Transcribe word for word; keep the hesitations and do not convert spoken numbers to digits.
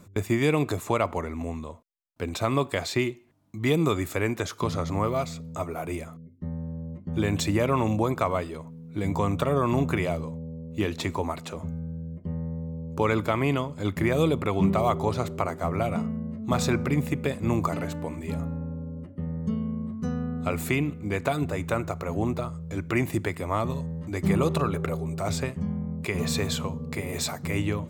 decidieron que fuera por el mundo, pensando que así, viendo diferentes cosas nuevas, hablaría. Le ensillaron un buen caballo, le encontraron un criado, y el chico marchó. Por el camino, el criado le preguntaba cosas para que hablara, mas el príncipe nunca respondía. Al fin, de tanta y tanta pregunta, el príncipe quemado, de que el otro le preguntase ¿qué es eso? ¿Qué es aquello?